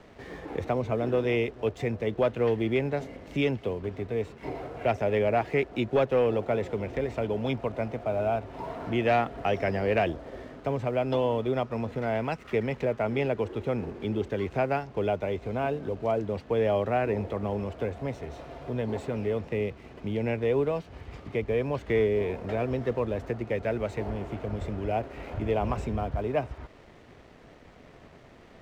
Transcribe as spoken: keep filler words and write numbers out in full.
Estamos hablando de ochenta y cuatro viviendas, ciento veintitrés plazas de garaje y cuatro locales comerciales, algo muy importante para dar vida al cañaveral. Estamos hablando de una promoción además que mezcla también la construcción industrializada con la tradicional, lo cual nos puede ahorrar en torno a unos tres meses. Una inversión de once millones de euros y que creemos que realmente por la estética y tal va a ser un edificio muy singular y de la máxima calidad.